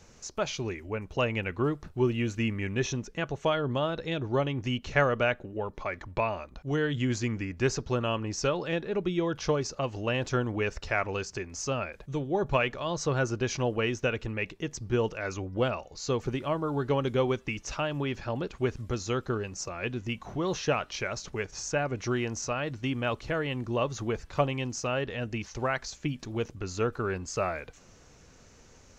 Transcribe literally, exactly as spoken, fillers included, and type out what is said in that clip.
Especially when playing in a group, we'll use the Munitions Amplifier mod and running the Karabakh Warpike Bond. We're using the Discipline Omnicell, and it'll be your choice of Lantern with Catalyst inside. The Warpike also has additional ways that it can make its build as well. So for the armor, we're going to go with the Timeweave Helmet with Berserker inside, the Quillshot Chest with Savagery inside, the Malkarian Gloves with Cunning inside, and the Thrax Feet with Berserker inside.